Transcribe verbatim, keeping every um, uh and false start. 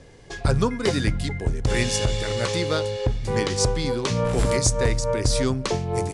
A nombre del equipo de Prensa Alternativa, me despido con esta expresión en